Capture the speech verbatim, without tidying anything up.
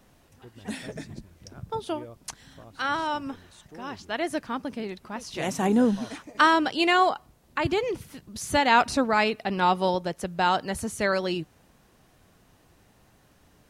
Bonjour. Um, gosh, that is a complicated question. Yes, I know. Um, you know, I didn't th- set out to write a novel that's about necessarily